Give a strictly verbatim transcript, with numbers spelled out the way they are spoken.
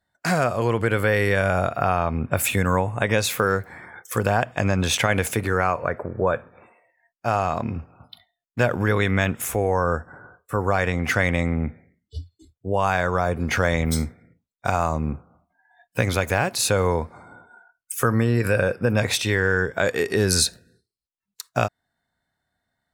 a little bit of a uh, um, a funeral, I guess, for for that, and then just trying to figure out like what um, that really meant for for riding, training, why I ride and train, um, things like that. So for me, the the next year is uh,